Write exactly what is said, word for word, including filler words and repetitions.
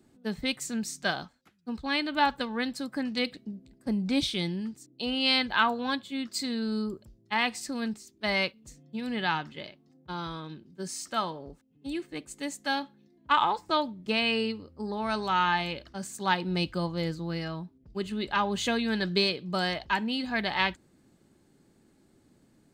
to fix some stuff. Complain about the rental condi conditions, and I want you to ask to inspect unit object, um, the stove. Can you fix this stuff? I also gave Lorelai a slight makeover as well, which we I will show you in a bit, but I need her to act